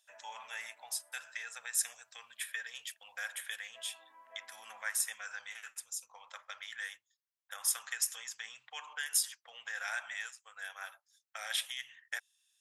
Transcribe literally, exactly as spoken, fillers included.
retorno aí com certeza vai ser um retorno diferente, para um lugar diferente, e tu não vai ser mais a mesma, assim como a tua família aí. Então são questões bem importantes de ponderar mesmo, né, Mara? Eu acho que é